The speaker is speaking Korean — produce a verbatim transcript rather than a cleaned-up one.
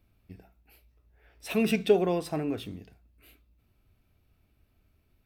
상식적으로 사는 것입니다.